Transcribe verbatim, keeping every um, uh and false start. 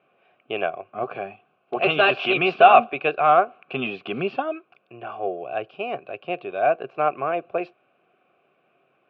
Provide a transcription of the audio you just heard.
You know. Okay. Well, can it's you not just cheap give me stuff some? Because, huh? Can you just give me some? No, I can't. I can't do that. It's not my place.